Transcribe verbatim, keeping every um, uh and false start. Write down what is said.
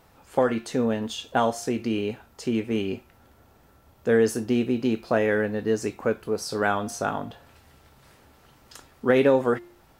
forty-two inch L C D T V. There is a D V D player and it is equipped with surround sound. Right over